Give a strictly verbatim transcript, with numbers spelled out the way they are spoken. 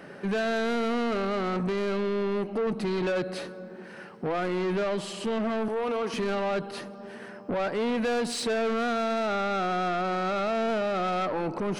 ذنب قتلت وإذا الصحف نشرت وإذا السماء كشطت